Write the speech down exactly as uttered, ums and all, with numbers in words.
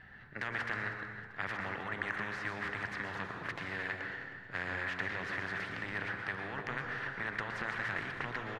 Und habe mich dann einfach mal, ohne mir grosse Hoffnungen zu machen, auf die äh, Stelle als Philosophielehrer beworben. Wir sind tatsächlich auch eingeladen worden.